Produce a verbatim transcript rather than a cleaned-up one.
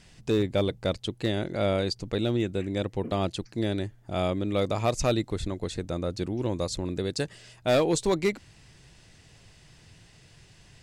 ਤੇ ਗੱਲ ਕਰ ਚੁੱਕੇ ਹਾਂ। ਇਸ ਤੋਂ ਪਹਿਲਾਂ ਵੀ ਇੱਦਾਂ ਦੀਆਂ ਰਿਪੋਰਟਾਂ ਆ ਚੁੱਕੀਆਂ ਨੇ। ਮੈਨੂੰ ਲੱਗਦਾ ਹਰ ਸਾਲ ਹੀ ਕੁਛ ਨਾ ਕੁਛ ਇੱਦਾਂ ਦਾ ਜ਼ਰੂਰ ਆਉਂਦਾ ਸੁਣਨ ਦੇ ਵਿੱਚ। ਉਸ ਤੋਂ ਅੱਗੇ